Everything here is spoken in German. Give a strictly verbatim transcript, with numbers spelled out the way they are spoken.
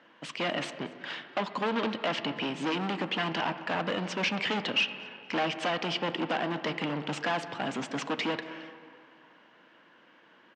Saskia Esken. Auch Grüne und F D P sehen die geplante Abgabe inzwischen kritisch. Gleichzeitig wird über eine Deckelung des Gaspreises diskutiert.